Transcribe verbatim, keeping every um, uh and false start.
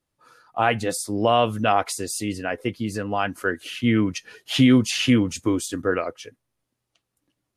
I just love Knox this season. I think he's in line for a huge, huge, huge boost in production.